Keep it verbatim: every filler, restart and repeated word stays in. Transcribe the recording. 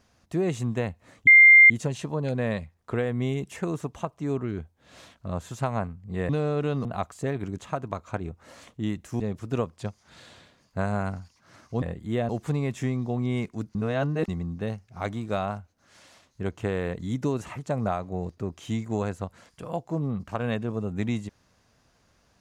듀엣인데 이천십오 년에 그래미 최우수 팝 듀오를 어, 수상한 예. 오늘은 악셀 그리고 차드 바카리오 이 두 네, 부드럽죠. 아, 오늘 이 오프닝의 주인공이 노얀데님인데 아기가 이렇게 이도 살짝 나고 또 기고 해서 조금 다른 애들보다 느리지.